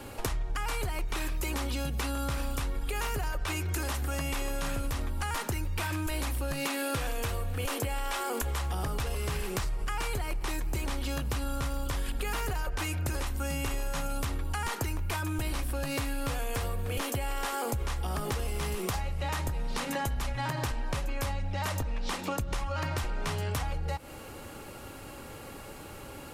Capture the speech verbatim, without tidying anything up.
I like the things you do. Girl, I'll be good for you. I think I'm made for you. Girl, hold me down, always. I like the things you do. Girl, I'll be good for you. I think I'm made for you. Girl, hold me down, always. Right that thing, she not, not, baby, right that thing, she put the work in, right that.